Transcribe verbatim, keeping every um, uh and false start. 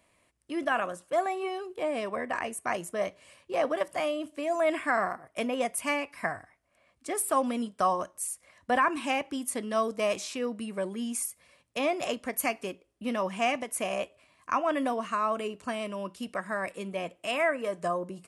You thought I was feeling you? Yeah, where'd the Ice Spice? But yeah, what if they ain't feeling her and they attack her? Just so many thoughts. But I'm happy to know that she'll be released in a protected, you know, habitat. I want to know how they plan on keeping her in that area, though, because